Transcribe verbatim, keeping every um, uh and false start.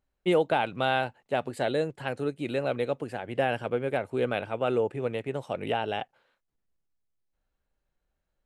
มีโอกาสมาอยากปรึกษาเรื่องทางธุรกิจเรื่องอะไรแบบนี้ก็ปรึกษาพี่ได้นะครับไว้มีโอกาสคุยกันใหม่นะครับว่าโลพี่วันนี้พี่ต้องขออนุญาตแล้ว